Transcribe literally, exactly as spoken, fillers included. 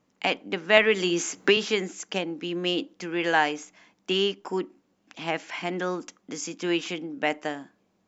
At the very least, patients can be made to realise they could have handled the situation better